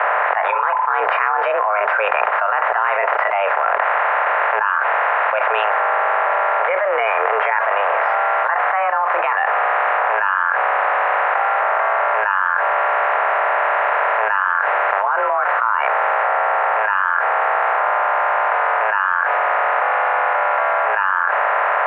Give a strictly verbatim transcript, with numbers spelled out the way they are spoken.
that you might find challenging or intriguing, so let's dive into today's word, na, which means give a name in Japanese. Let's say it all together. Na. Na. Na. One more time. Na. Na. Na.